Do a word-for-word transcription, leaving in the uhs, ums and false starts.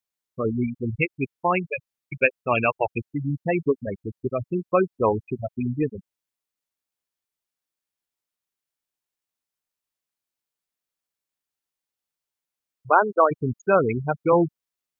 Proles and hit with fine best bet sign-up offers for U K bookmakers, but I think both goals should have been given. Van Dijk and Sterling have goals.